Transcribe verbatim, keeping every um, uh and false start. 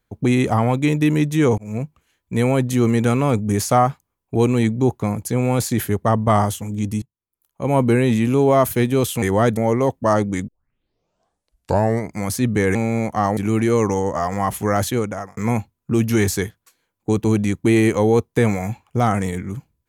pé àwọn géńdé méjì ọ̀hún ni wọ́n jí omidan náà gbé sá wọnú igbó kan tí wọ́n sì fipá bá a sùn gidi. ọmọbìnrin yìí ló wáá fẹjọ́ sun ìwádìí àwọn ọlọ́pàá agbègbè tọ́hún wọ́n sì bẹ̀rẹ̀ fún àwọn ìwádìí lórí ọ̀rọ̀ àwọn afurasí ọ̀daràn náà lójú ẹsẹ̀ kó tóó di pé ọwọ́ tẹ̀ wọ́n láàrin ìlú.